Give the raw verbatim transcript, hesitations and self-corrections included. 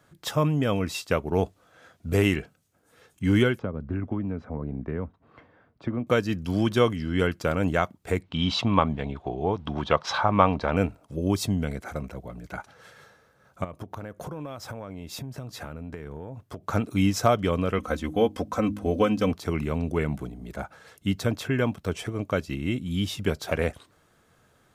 천 명을 시작으로 매일 유혈자가 늘고 있는 상황인데요. 지금까지 누적 유혈자는 약 백이십만 명이고 누적 사망자는 오십 명에 달한다고 합니다. 아, 북한의 코로나 상황이 심상치 않은데요. 북한 의사 면허를 가지고 북한 보건정책을 연구한 분입니다. 이천칠 년부터 최근까지 이십여 차례